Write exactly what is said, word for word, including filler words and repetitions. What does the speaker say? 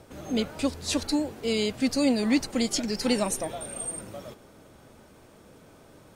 Mais pour, surtout et plutôt une lutte politique de tous les instants.